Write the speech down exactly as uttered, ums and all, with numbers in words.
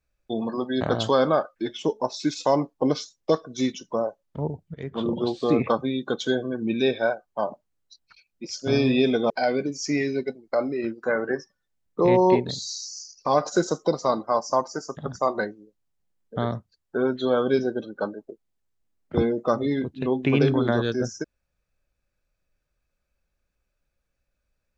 तो मतलब ये हाँ। कछुआ है ना, एक सौ अस्सी साल प्लस तक जी चुका है। ओ, एक सौ मतलब जो अस्सी क- काफी कछुए हमें मिले हैं। हाँ, इसमें हाँ, ये लगा एवरेज सी एज अगर निकाल ली, एज का एवरेज, तो एट्टी नाइन। साठ से सत्तर साल। हाँ, साठ से सत्तर हाँ। साल रहेगी एवरेज। हाँ, तो जो एवरेज अगर निकाले तो, तो काफी उससे लोग बड़े तीन भी हो गुना जाते हैं ज्यादा। इससे।